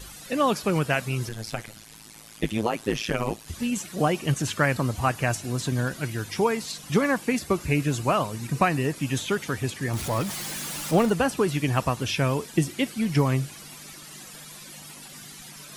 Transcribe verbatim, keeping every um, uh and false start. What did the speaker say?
And I'll explain what that means in a second. If you like this show, please like and subscribe on the podcast listener of your choice. Join our Facebook page as well. You can find it if you just search for History Unplugged. And one of the best ways you can help out the show is if you join